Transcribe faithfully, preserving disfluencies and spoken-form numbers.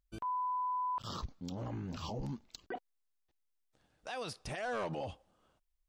That was terrible.